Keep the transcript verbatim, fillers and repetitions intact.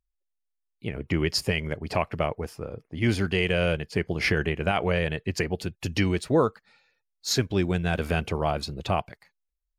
you know, do its thing that we talked about with the, the user data, and it's able to share data that way, and it, it's able to, to do its work simply when that event arrives in the topic.